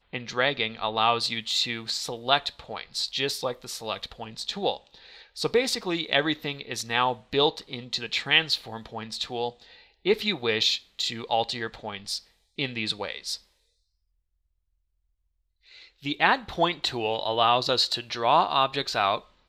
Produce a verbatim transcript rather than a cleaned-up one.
And dragging allows you to select points, just like the Select Points tool. So basically, everything is now built into the Transform Points tool if you wish to alter your points in these ways. The Add Point tool allows us to draw objects out